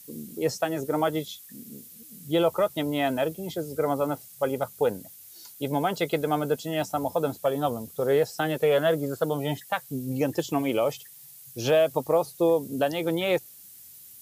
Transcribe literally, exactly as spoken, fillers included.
jest w stanie zgromadzić wielokrotnie mniej energii niż jest zgromadzone w paliwach płynnych. I w momencie, kiedy mamy do czynienia z samochodem spalinowym, który jest w stanie tej energii ze sobą wziąć tak gigantyczną ilość, że po prostu dla niego nie jest